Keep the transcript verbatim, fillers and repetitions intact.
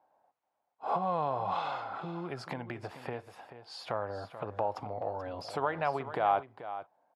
Oh, who is going to be the fifth starter for the Baltimore Orioles? So right now we've got